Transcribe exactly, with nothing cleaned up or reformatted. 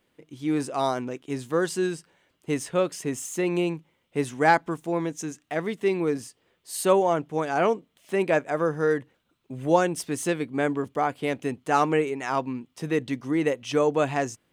he was on. Like, his verses, his hooks, his singing, his rap performances, everything was so on point. I don't think I've ever heard one specific member of Brockhampton dominate an album to the degree that Joba has